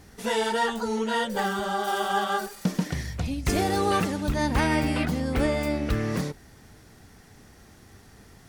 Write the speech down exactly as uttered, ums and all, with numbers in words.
Better una na. He didn't want it with that how you do it.